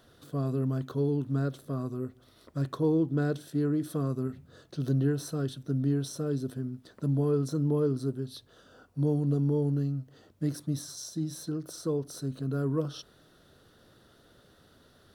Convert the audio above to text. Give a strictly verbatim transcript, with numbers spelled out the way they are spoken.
Father, my cold, mad father, my cold, mad, fiery father, till the near sight of the mere size of him, the moils and moils of it, moan a moaning, makes me sea silt salt sick, and I rush